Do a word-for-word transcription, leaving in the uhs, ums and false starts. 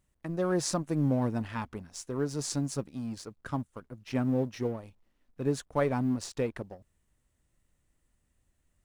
And there is something more than happiness. There is a sense of ease, of comfort, of general joy that is quite unmistakable.